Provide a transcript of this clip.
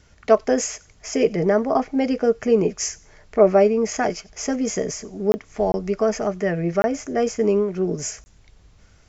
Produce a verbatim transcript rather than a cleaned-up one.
Doctors said the number of medical clinics providing such services would fall because of the revised licensing rules.